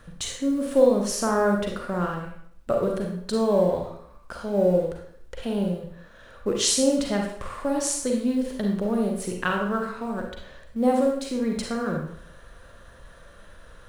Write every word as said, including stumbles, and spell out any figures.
too full of sorrow to cry, but with a dull, cold pain, which seemed to have pressed the youth and buoyancy out of her heart, never to return.